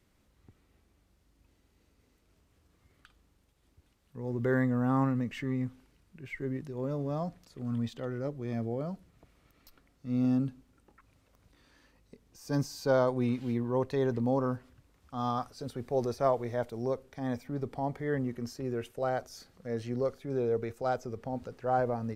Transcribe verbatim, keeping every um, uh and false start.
Roll the bearing around and make sure you distribute the oil well. So when we start it up, we have oil. And since uh, we, we rotated the motor, uh, since we pulled this out, we have to look kind of through the pump here, and you can see there's flats. As you look through there, there'll be flats of the pump that drive on the